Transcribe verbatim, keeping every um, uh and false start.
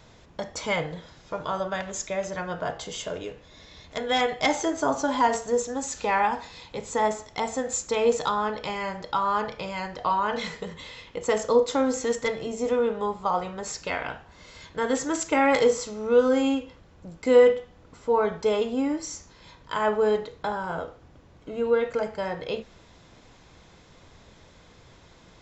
a ten from all of my mascaras that I'm about to show you. And then Essence also has this mascara. It says Essence stays on and on and on. It says ultra resistant, easy to remove volume mascara. Now this mascara is really good for day use. I would, uh, you work like an eight